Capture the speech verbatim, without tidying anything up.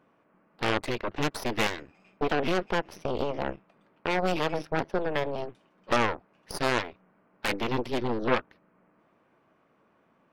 I'll take a Pepsi then. We don't have Pepsi either. All we have is what's on the menu. Oh, sorry. I didn't even look.